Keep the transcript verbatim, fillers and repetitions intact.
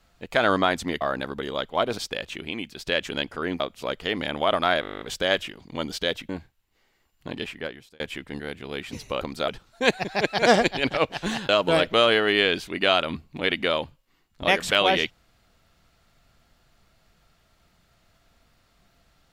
It kind of reminds me of Carr and everybody like, why does a statue? He needs a statue. And then Kareem's like, hey, man, why don't I have a statue? When the statue, I guess you got your statue. Congratulations, but comes out. you know, they'll be right. like, well, here he is. We got him. Way to go. Oh, Next your belly question.